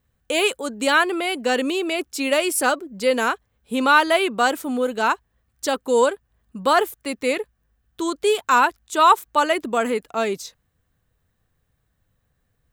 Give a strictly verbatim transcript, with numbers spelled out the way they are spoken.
एहि उद्यानमे गर्मीमे चिड़ैसब जेना हिमालयी बर्फ मुर्गा, चकोर, बर्फ तितिर, तूती आ चॉफ पलैत बढ़ैत अछि।